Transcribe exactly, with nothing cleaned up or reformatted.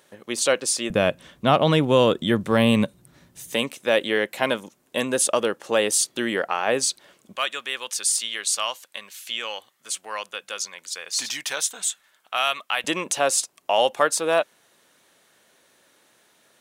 We start to see that not only will your brain think that you're kind of in this other place through your eyes, but you'll be able to see yourself and feel this world that doesn't exist. Did you test this? Um, I didn't test all parts of that.